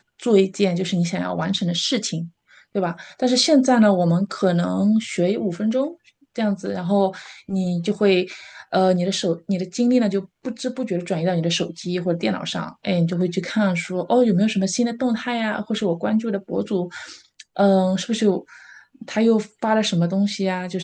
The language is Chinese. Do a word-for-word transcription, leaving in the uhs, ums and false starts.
做一件就是你想要完成的事情，对吧？但是现在呢，我们可能学五分钟这样子，然后你就会，呃，你的手、你的精力呢就不知不觉的转移到你的手机或者电脑上，哎，你就会去看说，哦，有没有什么新的动态呀，或是我关注的博主，嗯，是不是有他又发了什么东西啊？就是。